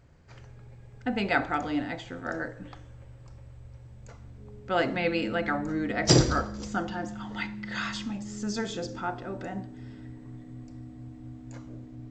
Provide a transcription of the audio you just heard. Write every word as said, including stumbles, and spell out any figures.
I think I'm probably an extrovert. But like maybe like a rude extrovert sometimes. Oh my gosh, my scissors just popped open.